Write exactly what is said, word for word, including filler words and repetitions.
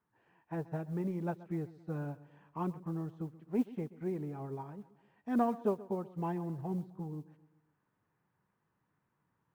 has had many illustrious uh, entrepreneurs who've reshaped really our life. And also, of course, my own homeschool